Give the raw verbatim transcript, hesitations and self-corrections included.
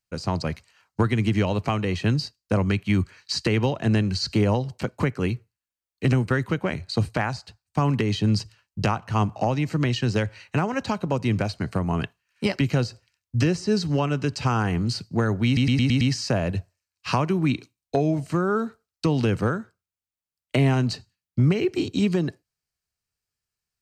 it sounds like. We're going to give you all the foundations that'll make you stable and then scale quickly in a very quick way. So fast foundations dot com. All the information is there. And I want to talk about the investment for a moment. Yep. Because this is one of the times where we said, how do we over deliver and maybe even